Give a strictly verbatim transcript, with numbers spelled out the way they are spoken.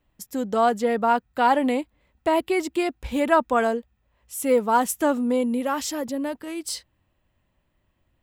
वस्तु दऽ जयबाक कारणेँ पैकेजकेँ फेरय पड़ल से वास्तवमे निराशाजनक अछि।